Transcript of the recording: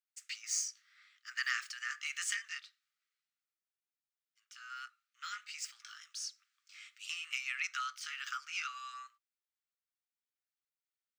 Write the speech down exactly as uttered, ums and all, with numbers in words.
peace, and then after that they descended into non-peaceful times.